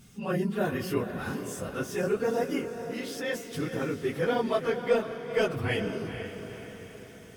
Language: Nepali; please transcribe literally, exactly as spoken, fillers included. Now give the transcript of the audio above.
महिन्द्रा रिसोर्टमा सदस्यहरूका लागि विशेष छुटहरू देखेर म त गदगद भएँ नि।